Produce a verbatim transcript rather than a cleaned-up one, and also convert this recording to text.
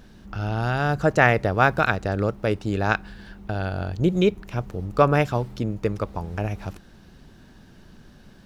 อาเข้าใจแต่ว่าก็อาจจะลดไปทีละเอ่อนิดๆครับผมก็ไม่ให้เขากินเต็มกระป๋องก็ได้ครับ